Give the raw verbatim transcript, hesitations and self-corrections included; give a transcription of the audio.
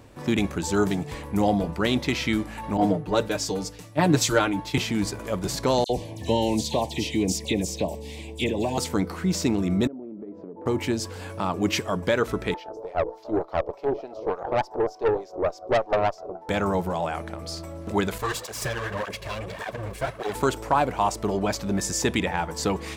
including preserving normal brain tissue, normal blood vessels, and the surrounding tissues of the skull, bone, soft tissue, and skin itself. It allows for increasingly minimally invasive approaches, uh, which are better for patients. They have fewer complications, shorter hospital stays, less blood loss, and better overall outcomes. We're the first center in Orange County to have it. In fact, we're the first private hospital west of the Mississippi to have it. So